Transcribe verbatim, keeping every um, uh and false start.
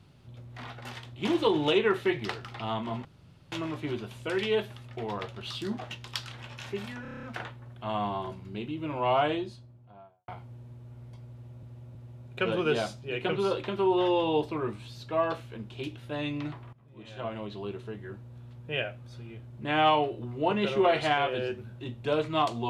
He was a later figure. Um, I don't know if he was a thirtieth or a Pursuit figure. Um, maybe even a Rise. Uh, comes with yeah, a, yeah, it comes, comes with a, it comes with a little sort of scarf and cape thing, which yeah. is how I know he's a later figure. Yeah. So you. Now, one issue I have is it does not look